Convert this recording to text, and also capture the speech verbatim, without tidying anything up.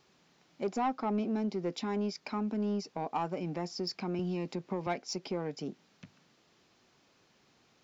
It's our commitment to the Chinese companies or other investors coming here to provide security.